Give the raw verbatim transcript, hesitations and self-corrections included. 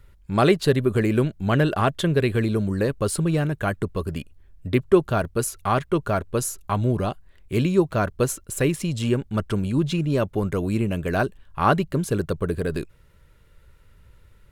மலைச்சரிவுகளிலும், மணல் ஆற்றங்கரைகளிலும் உள்ள பசுமையான காட்டுப்பகுதி Dipterocarpus, Artocarpus, Amoora, Elaeocarpus, Syzygium மற்றும் யூஜீனியா போன்ற உயிரினங்களால் ஆதிக்கம் செலுத்தப்படுகிறது.